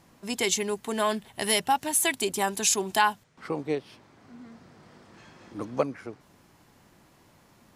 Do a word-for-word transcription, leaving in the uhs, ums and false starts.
Vite që nuk punon dhe pa pastërtit janë të shumta. Shumë keq. Nuk bën kështu.